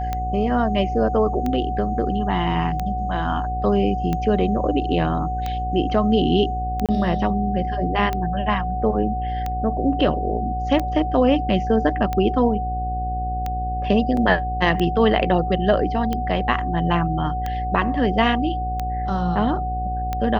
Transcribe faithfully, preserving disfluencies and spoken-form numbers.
Thế uh, ngày xưa tôi cũng bị tương tự như bà, nhưng mà tôi thì chưa đến nỗi bị uh, bị cho nghỉ. Nhưng mà Ừ. trong cái thời gian mà nó làm với tôi, nó cũng kiểu sếp sếp tôi ấy ngày xưa rất là quý tôi. Thế nhưng mà à, vì tôi lại đòi quyền lợi cho những cái bạn mà làm ờ, bán thời gian ấy, Ờ. đó, tôi